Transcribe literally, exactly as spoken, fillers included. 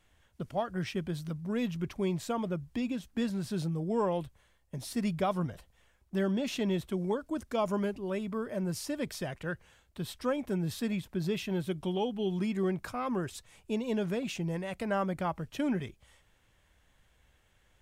The partnership is the bridge between some of the biggest businesses in the world and city government. Their mission is to work with government, labor, and the civic sector to strengthen the city's position as a global leader in commerce, in innovation, and economic opportunity.